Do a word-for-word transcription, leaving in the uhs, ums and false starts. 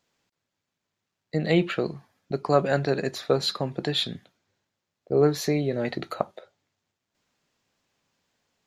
In April, the club entered its first competition, the Livesey United Cup.